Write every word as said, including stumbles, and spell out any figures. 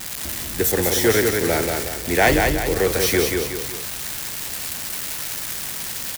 Deformació reticular, mirall o rotació.